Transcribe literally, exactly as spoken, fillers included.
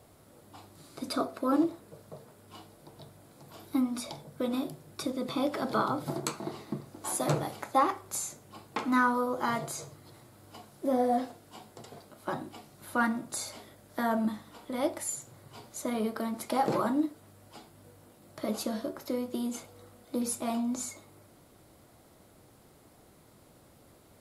the top one and bring it to the peg above, so like that. Now we'll add the front, front um, legs. So you're going to get one, put your hook through these loose ends,